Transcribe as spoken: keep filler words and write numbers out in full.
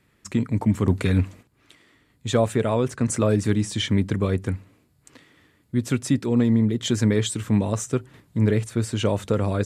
und komme von Ruggell. Ich arbeite für eine Anwaltskanzlei als juristischer Mitarbeiter. Ich bin zurzeit ohne in meinem letzten Semester vom Master in Rechtswissenschaft an der H